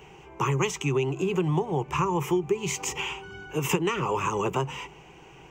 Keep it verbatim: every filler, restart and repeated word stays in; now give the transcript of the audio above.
by rescuing even more powerful beasts. For now, however,